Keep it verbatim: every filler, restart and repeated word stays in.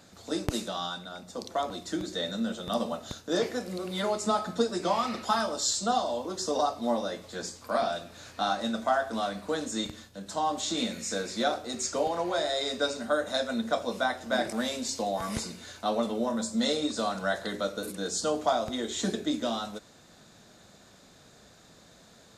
Completely gone until probably Tuesday, and then there's another one. You know what's not completely gone? The pile of snow. It looks a lot more like just crud uh, in the parking lot in Quincy. And Tom Sheehan says, "Yep, it's going away. It doesn't hurt having a couple of back-to-back rainstorms and uh, one of the warmest Mays on record, but the, the snow pile here should be gone."